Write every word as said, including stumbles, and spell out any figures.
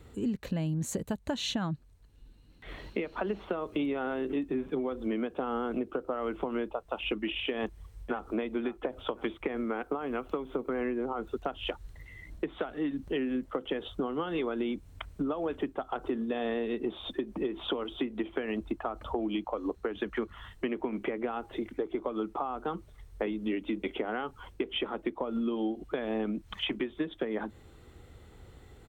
il-claims tat-taxxa? Bħalissa hija żmien meta nippreparaw il-formuli tat-taxxa biex ngħidu li tax office kemm lajna flows u kemm irridu nħallsu taxxa. Issa il-proċess normali huwa li l-ewwel tittaqgħat is-sorsi differenti ta' dħul li jkollok, pereżempju min ikun impjegat jekk ikollu l-paga jrid jiddikjara, jekk xi ħadd ikollu xi business fejn